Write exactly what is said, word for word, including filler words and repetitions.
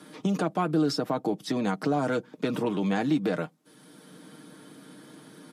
incapabilă să facă opțiunea clară pentru lumea liberă.